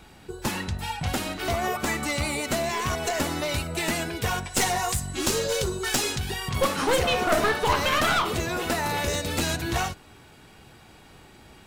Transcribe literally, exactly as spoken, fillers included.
Every day they're out there making cocktails. What creepy pervert fucked that up?